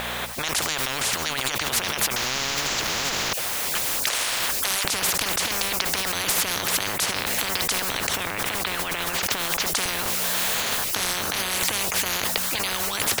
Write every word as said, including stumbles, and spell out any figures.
mentally, emotionally, when you get people saying that's a I just continued to be myself and to, and to do my part and do what I was called to do. Um, and I think that, you know, once